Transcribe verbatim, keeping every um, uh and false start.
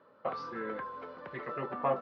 Você fica preocupado